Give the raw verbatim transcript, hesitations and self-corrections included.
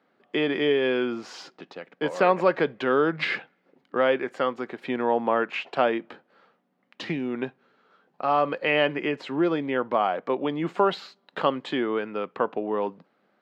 It is... Detect It sounds like a dirge, right? It sounds like a funeral march type tune. Um, and it's really nearby. But when you first come to in the Purple World